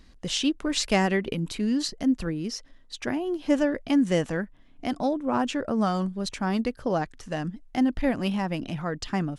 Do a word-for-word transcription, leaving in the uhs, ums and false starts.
The sheep were scattered in twos and threes, straying hither and thither, and old Roger alone was trying to collect them and apparently having a hard time of